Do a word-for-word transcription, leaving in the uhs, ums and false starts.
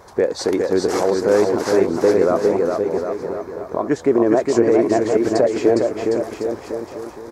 Bit of seat through the cold food, that's even bigger that one. But I'm just giving him extra heat and extra protection.